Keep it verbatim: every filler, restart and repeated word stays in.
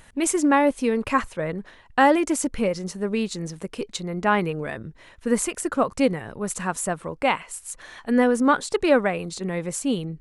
Missus Merrithew and Catherine early disappeared into the regions of the kitchen and dining room, for the six o'clock dinner was to have several guests, and there was much to be arranged and overseen.